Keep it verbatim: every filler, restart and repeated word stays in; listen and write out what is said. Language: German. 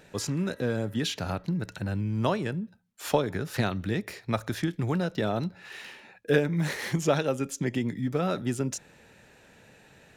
Äh, wir starten mit einer neuen Folge Fernblick nach gefühlten hundert Jahren. Ähm, Sarah sitzt mir gegenüber. Wir sind